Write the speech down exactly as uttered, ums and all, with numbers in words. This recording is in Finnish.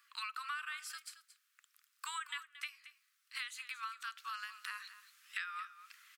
Ulkomaanreissut. Kuunnatti. Helsinki-Vantaat, Valentää. Joo.